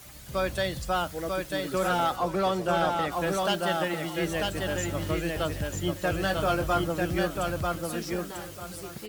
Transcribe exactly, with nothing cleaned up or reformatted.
społeczeństwa, która ogląda stacje telewizyjne, stacje telewizyjne, z internetu, ale bardzo wybiórczo.